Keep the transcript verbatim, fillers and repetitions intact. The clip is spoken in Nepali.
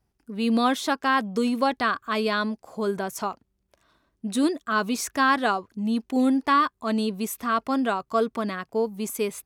विमर्शका दुईवटा आयाम खोल्दछ, जुन आविष्कार र निपुणता अनि विस्थापन र कल्पनाको विशेष